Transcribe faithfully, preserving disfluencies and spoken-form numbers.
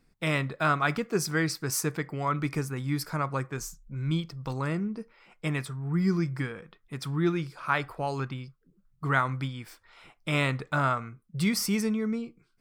And um, I get this very specific one because they use kind of like this meat blend, and it's really good. It's really high quality ground beef. And um, do you season your meat?